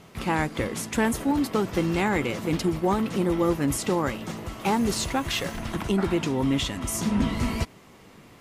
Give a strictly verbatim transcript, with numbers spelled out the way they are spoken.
Characters transforms both the narrative into one interwoven story and the structure of individual missions.